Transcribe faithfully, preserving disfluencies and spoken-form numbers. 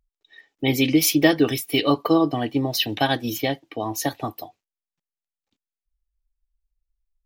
Mais il décida de rester Okor dans les dimensions paradisiaques pour un certain temps.